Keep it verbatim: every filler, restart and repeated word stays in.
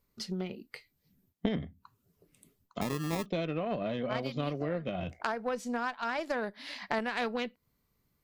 to make. Hmm. I didn't note that at all. I, I, I was not either. aware of that. I was not either. And I went